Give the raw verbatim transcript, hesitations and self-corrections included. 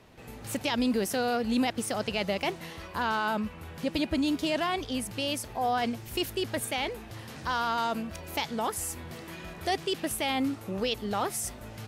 setiap minggu. So lima episod altogether kan. Um, dia punya penyingkiran is based on fifty percent um, fat loss, thirty percent weight loss,